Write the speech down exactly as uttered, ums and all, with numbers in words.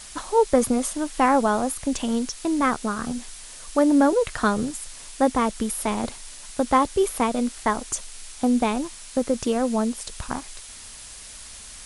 The whole business of a farewell is contained in that line. When the moment comes, let that be said, let that be said and felt, and then let the dear ones depart.